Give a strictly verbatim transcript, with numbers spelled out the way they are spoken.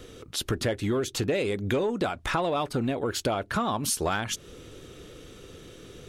Protect yours today at go dot palo alto networks dot com slash